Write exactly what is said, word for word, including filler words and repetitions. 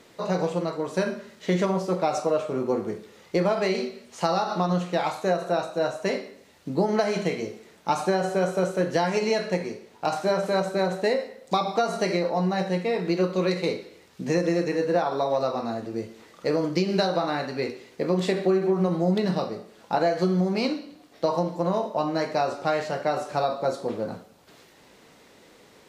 কথা ঘোষণা করছেন সেই সমস্ত কাজ করা শুরু করবে। এভাবেই সালাত মানুষকে আস্তে আস্তে আস্তে আস্তে গুমরাহি থেকে, আস্তে আস্তে আস্তে আস্তে জাহিলিয়াত থেকে, আস্তে আস্তে আস্তে আস্তে পাপ কাজ থেকে, অন্যায় থেকে বিরত রেখে ধীরে ধীরে ধীরে ধীরে আল্লাহওয়ালা বানায় দেবে এবং দিনদার বানায় দেবে এবং সে পরিপূর্ণ মুমিন হবে। আর একজন মুমিন তখন কোনো অন্যায় কাজ, ফাহিশা কাজ, খারাপ কাজ করবে না।